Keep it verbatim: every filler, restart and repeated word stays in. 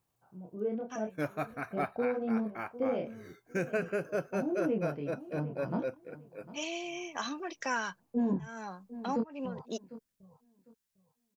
もう上野から旅行に乗って、青森まで行ったのかな。ええー、青森か。いいうん。なあ。青森もいい。